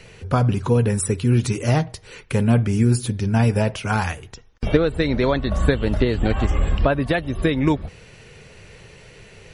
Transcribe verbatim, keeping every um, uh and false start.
Public Order and Security Act cannot be used to deny that right. They were saying they wanted seven days notice, but the judge is saying, look,